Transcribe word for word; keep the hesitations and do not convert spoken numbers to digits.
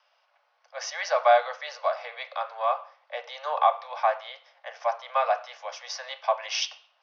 A series of biographies about Hedwig Anuar, Eddino Abdul Hadi, and Fatimah Lateef was recently published.